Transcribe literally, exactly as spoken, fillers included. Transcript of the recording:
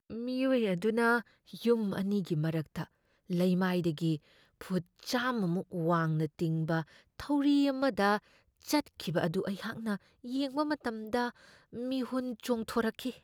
ꯃꯤꯑꯣꯏ ꯑꯗꯨꯅ ꯌꯨꯝ ꯑꯅꯤꯒꯤ ꯃꯔꯛꯇ ꯂꯩꯃꯥꯏꯗꯒꯤ ꯐꯨꯠ ꯆꯥꯝꯃꯃꯨꯛ ꯋꯥꯡꯅ ꯇꯤꯡꯕ ꯊꯧꯔꯤ ꯑꯃꯗ ꯆꯠꯈꯤꯕ ꯑꯗꯨ ꯑꯩꯍꯥꯛꯅ ꯌꯦꯡꯕ ꯃꯇꯝꯗ ꯃꯤꯍꯨꯟ ꯆꯣꯡꯊꯣꯔꯛꯈꯤ ꯫